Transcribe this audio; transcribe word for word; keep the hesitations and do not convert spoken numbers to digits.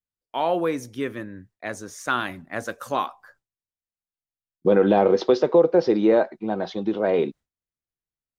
always given as a sign, as a clock? Bueno, la respuesta corta sería la nación de Israel.